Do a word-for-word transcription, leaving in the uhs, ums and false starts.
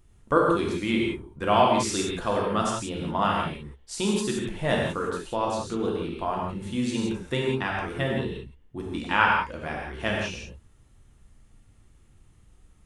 Berkeley's view, that obviously the color must be in the mind, seems to depend for its plausibility upon confusing the thing apprehended with the act of apprehension.